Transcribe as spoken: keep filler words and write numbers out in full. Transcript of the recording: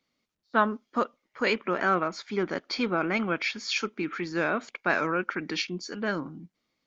Some Pueblo elders feel that Tewa languages should be preserved by oral traditions alone.